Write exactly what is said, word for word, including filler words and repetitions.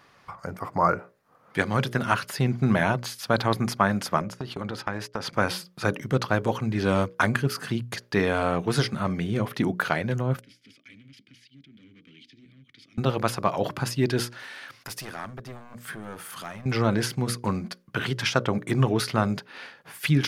einfach mal. Wir haben heute den achtzehnten März zweitausendzweiundzwanzig und das heißt, dass seit über drei Wochen dieser Angriffskrieg der russischen Armee auf die Ukraine läuft. Das ist das eine, was passiert und darüber berichtet ihr auch. Das andere, was aber auch passiert ist, dass die Rahmenbedingungen für freien Journalismus und Berichterstattung in Russland viel